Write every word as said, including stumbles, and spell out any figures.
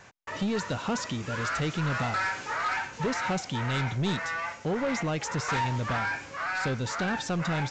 He is the husky that is taking a bath. This husky named Meat always likes to sing in the bath, so the staff sometimes